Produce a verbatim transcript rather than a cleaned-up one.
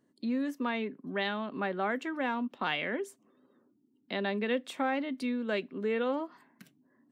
use my round, my larger round pliers, and I'm going to try to do like little